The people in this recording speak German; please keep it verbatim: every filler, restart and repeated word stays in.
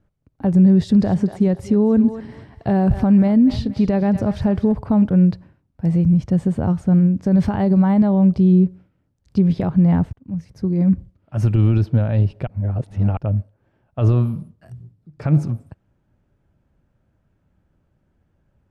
also eine bestimmte Assoziation äh, von Mensch, die da ganz oft halt hochkommt und weiß ich nicht, das ist auch so, ein, so eine Verallgemeinerung, die, die mich auch nervt, muss ich zugeben. Also du würdest mir eigentlich gar nicht hinein dann. Also kannst